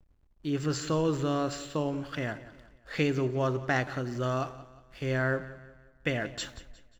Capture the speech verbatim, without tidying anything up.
If so, the same hair. His was back the hair belt.